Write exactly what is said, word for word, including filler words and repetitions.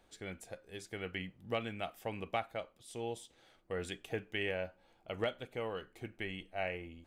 It's going to it's going to be running that from the backup source, whereas it could be a, a replica, or it could be a